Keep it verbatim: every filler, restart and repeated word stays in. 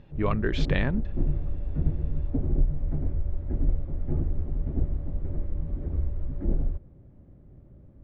You understand?